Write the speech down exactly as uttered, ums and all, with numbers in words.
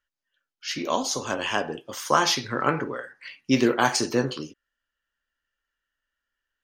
She also had a habit of flashing her underwear, either accidentally